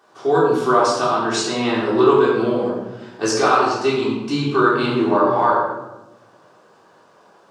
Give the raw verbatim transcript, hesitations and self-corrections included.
Important for us to understand a little bit more as God is digging deeper into our heart.